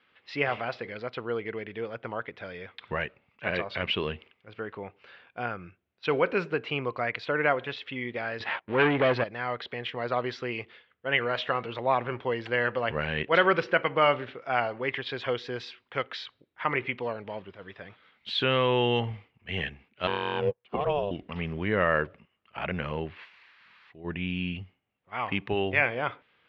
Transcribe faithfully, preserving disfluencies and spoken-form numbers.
see how fast it goes. That's a really good way to do it. Let the market tell you. Right. That's I, awesome. Absolutely. That's very cool. Um, so what does the team look like? It started out with just a few guys. Where are you guys at now, expansion-wise? Obviously, running a restaurant, there's a lot of employees there. But like, right. whatever the step above, uh, waitresses, hostess, cooks, how many people are involved with everything? So, man, uh, total, I mean, we are, I don't know, forty wow. people. Yeah, yeah.